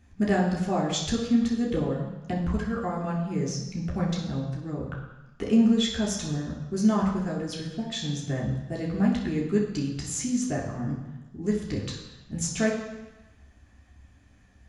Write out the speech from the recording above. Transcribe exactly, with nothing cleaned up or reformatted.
Madame Defarge took him to the door, and put her arm on his in pointing out the road. The English customer was not without his reflections then that it might be a good deed to seize that arm, lift it, and strike